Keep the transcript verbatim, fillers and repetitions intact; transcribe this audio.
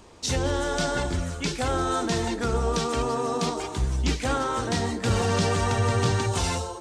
You come and go.